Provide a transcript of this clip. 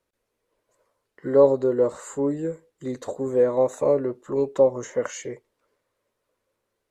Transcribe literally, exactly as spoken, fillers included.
Lors de leurs fouilles, ils trouvèrent enfin le plomb tant recherché.